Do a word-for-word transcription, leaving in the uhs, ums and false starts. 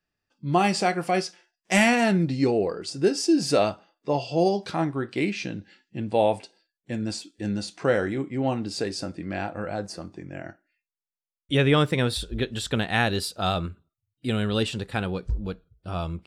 my sacrifice and yours. This is uh, the whole congregation involved in this in this prayer. You you wanted to say something, Matt, or add something there? Yeah, the only thing I was just going to add is, um, you know, in relation to kind of what what um,